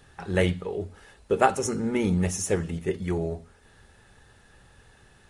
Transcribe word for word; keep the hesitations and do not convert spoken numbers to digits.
label, but that doesn't mean necessarily that you're